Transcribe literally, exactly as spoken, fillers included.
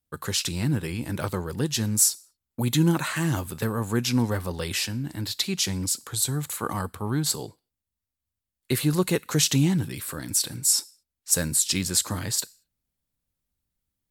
For Christianity and other religions, we do not have their original revelation and teachings preserved for our perusal. If you look at Christianity, for instance, since Jesus Christ